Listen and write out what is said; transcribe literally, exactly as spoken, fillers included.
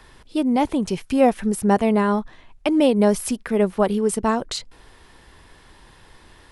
He had nothing to fear from his mother now, and made no secret of what he was about.